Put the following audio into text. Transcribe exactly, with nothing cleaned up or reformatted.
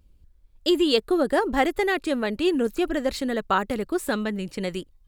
ఇది ఎక్కువగా భరతనాట్యం వంటి నృత్య ప్రదర్శనల పాటలకు సంబంధించినది.